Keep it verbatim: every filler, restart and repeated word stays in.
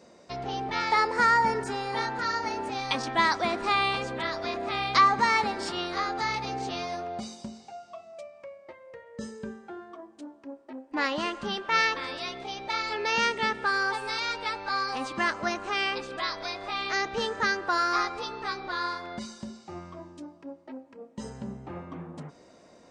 Came from Holland too, from Holland too. And she brought with her, she brought with her a wooden shoe, a wooden shoe. My aunt came back, my aunt came back from Niagara Falls, from Niagara Falls. And she brought with her, and she brought with her a ping pong ball, a ping pong ball.